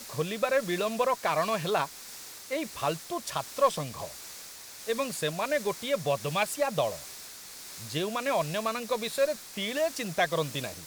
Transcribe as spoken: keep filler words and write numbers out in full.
ଖୋଲିବାରେ ବିଳମ୍ବର କାରଣ ହେଲା ଏଇ ଫାଲତୁ ଛାତ୍ର ସଂଘ ଏବଂ ସେମାନେ ଗୋଟିଏ ବଦମାସିଆ ଦଳ, ଯେଉଁମାନେ ଅନ୍ୟମାନଙ୍କ ବିଷୟରେ ତିଳେ ଚିନ୍ତା କରନ୍ତି ନାହିଁ।